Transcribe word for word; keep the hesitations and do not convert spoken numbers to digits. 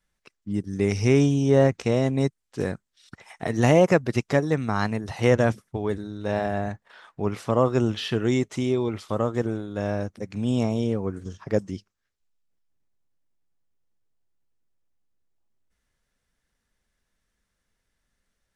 اللي هي كانت اللي هي كانت بتتكلم عن الحرف وال والفراغ الشريطي والفراغ التجميعي والحاجات دي.